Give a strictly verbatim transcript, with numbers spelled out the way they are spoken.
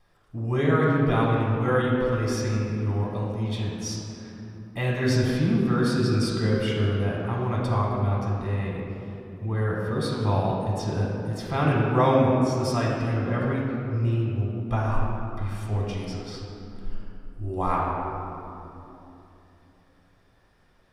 Where are you bowing and where are you placing your allegiance? And there's a few verses in Scripture that I want to talk about today where, first of all, it's, a, it's found in Romans, this idea of every knee will bow before Jesus. Wow.